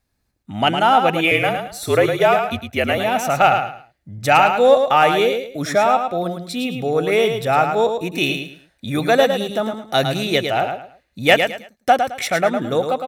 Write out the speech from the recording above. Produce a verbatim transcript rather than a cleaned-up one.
मन्नावर्येण सुरैया इत्यनया सह जागो आये उषा पोंची बोले जागो इति युगलगीतम् अगीयत यत् तत् क्षणं लोकप्रियम्